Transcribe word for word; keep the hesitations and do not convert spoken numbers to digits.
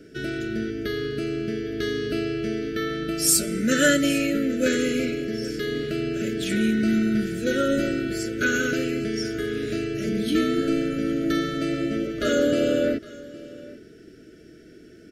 So many ways I dream of those eyes, and you